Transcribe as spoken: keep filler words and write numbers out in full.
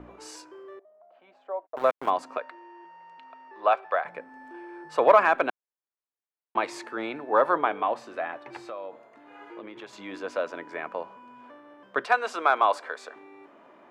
Keystroke, left mouse click, left bracket. So what'll happen now, my screen, wherever my mouse is at, so let me just use this as an example. Pretend this is my mouse cursor.